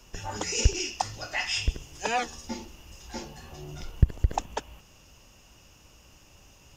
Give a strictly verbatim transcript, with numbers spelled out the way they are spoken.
What that? Uh,